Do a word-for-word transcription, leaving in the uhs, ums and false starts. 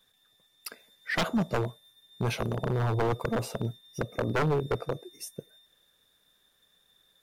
Шахматова, нешанованого великоросами, за правдивий виклад істини